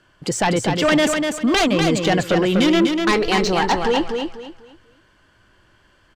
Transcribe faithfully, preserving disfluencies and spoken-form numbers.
Decided, Decided to join, to us. join us. My name My is Jennifer, Jennifer Lee Noonan. Noonan. I'm Angela, Angela Epley. Epley.